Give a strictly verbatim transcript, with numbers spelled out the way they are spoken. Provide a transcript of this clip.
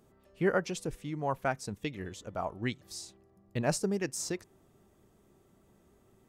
Here are just a few more facts and figures about reefs. An estimated six